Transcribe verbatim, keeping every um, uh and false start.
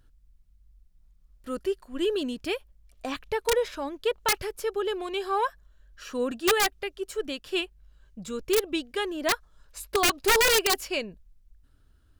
প্রতি কুড়ি মিনিটে একটা করে সঙ্কেত পাঠাচ্ছে বলে মনে হওয়া স্বর্গীয় একটা কিছু দেখে জ্যোতির্বিজ্ঞানীরা স্তব্ধ হয়ে গেছেন!